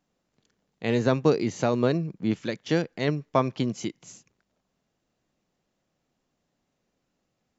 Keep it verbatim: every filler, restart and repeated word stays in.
An example is salmon with lecture and pumpkin seeds.